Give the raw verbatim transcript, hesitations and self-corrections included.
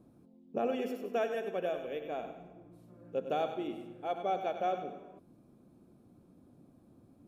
Lalu Yesus bertanya kepada mereka, "Tetapi apa katamu?"